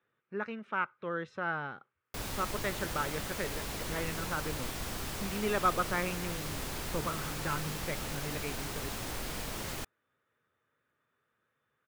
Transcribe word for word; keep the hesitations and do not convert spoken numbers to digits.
laking factor sa sa potential buyers kasi gaya na ng sabi mo, hindi nila babasahin yung sobrang daming text na nilagay dito.